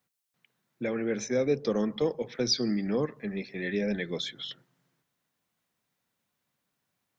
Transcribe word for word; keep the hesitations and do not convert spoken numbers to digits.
La Universidad de Toronto ofrece un minor en Ingeniería de Negocios.